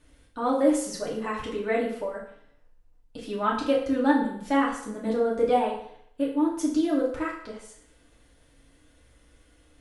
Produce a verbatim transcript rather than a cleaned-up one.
All this is what you have to be ready for. If you want to get through London fast in the middle of the day, it wants a deal of practice.